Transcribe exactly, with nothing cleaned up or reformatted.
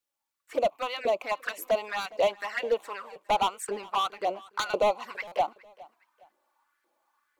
Till att börja med kan jag trösta dig med att jag inte heller får ihop balansen i vardagen alla dagar i veckan.